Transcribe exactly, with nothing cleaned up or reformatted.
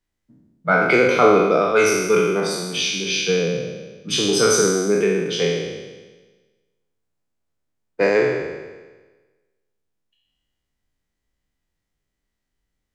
بعد كده اتحول بقى هايزنبرج نفسه، مش مش مش المسلسل الممل اللي انت شايفه. فاهم؟